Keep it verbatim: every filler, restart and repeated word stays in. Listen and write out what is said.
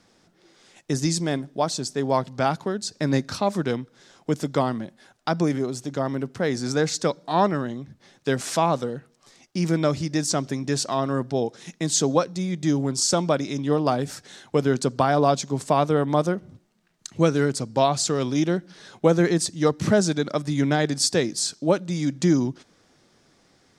is these men, watch this, they walked backwards and they covered him with the garment. I believe it was the garment of praise. Is they're still honoring their father even though he did something dishonorable. And so what do you do when somebody in your life, whether it's a biological father or mother, whether it's a boss or a leader, whether it's your president of the United States, what do you do